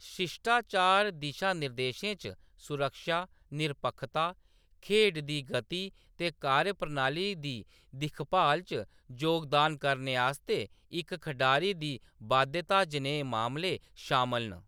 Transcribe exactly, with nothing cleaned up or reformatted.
शिश्टाचार दिशा-निर्देशें च सुरक्षा, निरपक्खता, खेढ दी गति ते कार्यप्रणाली दी दिक्खभाल च जोगदान करने आस्तै इक खढारी दी बाध्यता जनेह् मामले शामल न।